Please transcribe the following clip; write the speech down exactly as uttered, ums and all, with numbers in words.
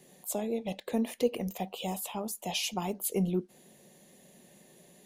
Fahrzeuge wird künftig im Verkehrshaus der Schweiz in Luzern